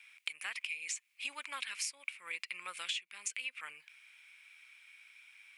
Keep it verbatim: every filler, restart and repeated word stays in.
In that case, he would not have sought for it in Mother Chupin's apron.